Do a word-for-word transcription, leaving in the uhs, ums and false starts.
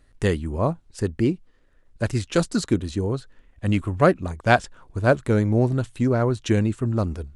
"There you are," said B. "That is just as good as yours, and you can write like that without going more than a few hours' journey from London."